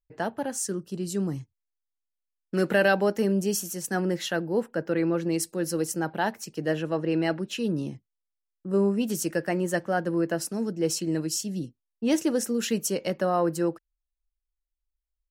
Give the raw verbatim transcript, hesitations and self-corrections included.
этапа рассылки резюме. Мы проработаем десять основных шагов, которые можно использовать на практике даже во время обучения. Вы увидите, как они закладывают основу для сильного си ви. Если вы слушаете эту аудиокнигу,